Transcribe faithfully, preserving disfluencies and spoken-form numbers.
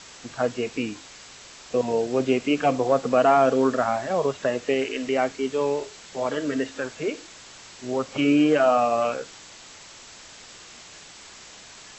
था जेपी, तो वो जेपी का बहुत बड़ा रोल रहा है। और उस टाइम पे इंडिया की जो फॉरेन मिनिस्टर थी वो थी